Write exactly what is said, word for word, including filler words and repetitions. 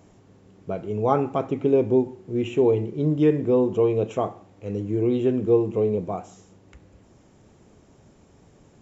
but in one particular book we show an Indian girl drawing a truck and a Eurasian girl drawing a bus